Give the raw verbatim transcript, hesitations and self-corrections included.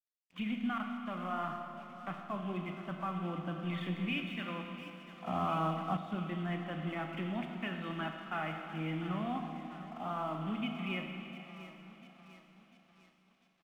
девятнадцатого распогодится погода ближе к вечеру, особенно это для приморской зоны Абхазии, но будет ветер.